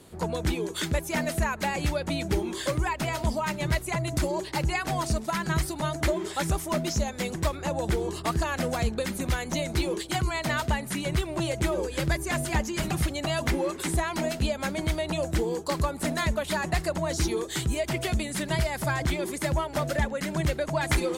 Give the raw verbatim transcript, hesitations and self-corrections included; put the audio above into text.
Como view, Metiana Saba, you a be boom, or Radam Juania Metiani to, a demo so far now to Manco, or so for Bishamin come ever ho, or can't wait Bempty Manjan you. Yam ran up and see a name we do. Ye Betia Siaji and Nufunino, Sam Radio, my mini go, come tonight, Kosha, Daka was you. Ye to Tribins, and I have five you if it's a one bob that when you win a big was you.